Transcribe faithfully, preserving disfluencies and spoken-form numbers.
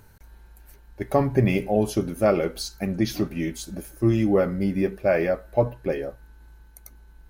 The company also develops and distributes the freeware media player Podplayer.